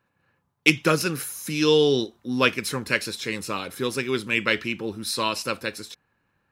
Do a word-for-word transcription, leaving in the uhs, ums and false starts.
it doesn't feel like it's from Texas Chainsaw. It feels like it was made by people who saw stuff Texas